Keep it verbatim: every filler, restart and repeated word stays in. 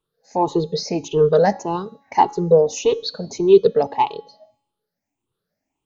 Forces besieged in Valletta, Captain Ball's ships continued the blockade.